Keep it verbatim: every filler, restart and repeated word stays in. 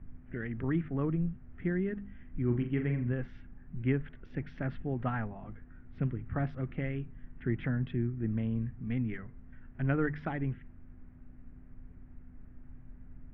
After a brief loading period, you will be giving this gift successful dialog. Simply press OK to return to the main menu. Another exciting